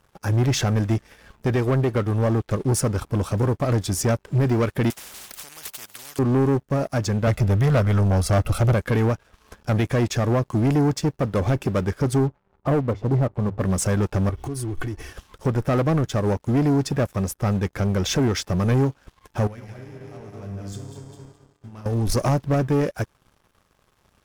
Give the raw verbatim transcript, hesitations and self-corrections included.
اميري شامل دي. د دې غونډې ګډونوالو تر اوسه د خپل خبرو په اړه جزئیات نه دي ورکړي. لورو په اجنډا کې د بیلابیلو موضوعاتو خبره کړې وه. امریکایي چارواکو ویلي و چې په دوحه کې به د ښځو او بشري حقونو پر مسایلو تمرکز وکړي، خو د طالبانو چارواکو ویلي و چې د افغانستان د کنګل شویو شتمنیو هوایي موضوعات به د